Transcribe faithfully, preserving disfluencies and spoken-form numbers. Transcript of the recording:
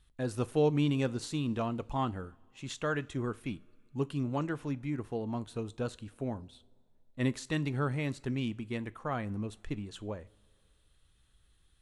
As the full meaning of the scene dawned upon her, she started to her feet, looking wonderfully beautiful amongst those dusky forms, and extending her hands to me began to cry in the most piteous way.